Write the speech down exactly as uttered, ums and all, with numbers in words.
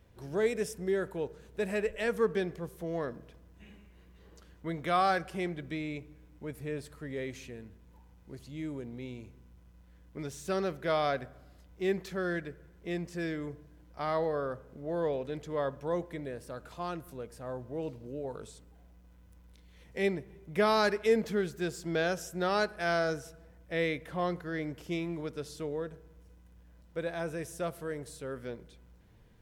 greatest miracle that had ever been performed. When God came to be with his creation, with you and me. When the Son of God entered into our world, into our brokenness, our conflicts, our world wars. And God enters this mess not as a conquering king with a sword, but as a suffering servant.